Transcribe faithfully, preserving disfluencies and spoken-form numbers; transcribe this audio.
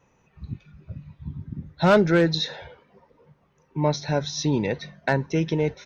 Hundreds must have seen it and taken it